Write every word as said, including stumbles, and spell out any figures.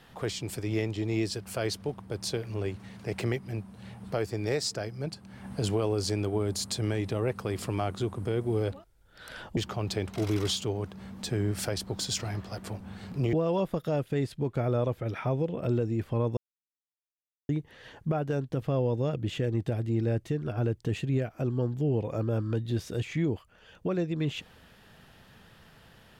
Question for the engineers at Facebook, but certainly their commitment both in their statement as well as in the words to me directly from Mark Zuckerberg were whose content will be restored to Facebook's Australian platform. ووافق فيسبوك على رفع الحظر الذي فرض بعد أن تفاوض بشأن تعديلات على التشريع المنظور أمام مجلس الشيوخ والذي من